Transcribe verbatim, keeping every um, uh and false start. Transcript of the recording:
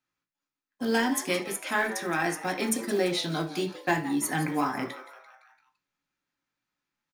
The landscape is characterized by intercalation of deep valleys and wide.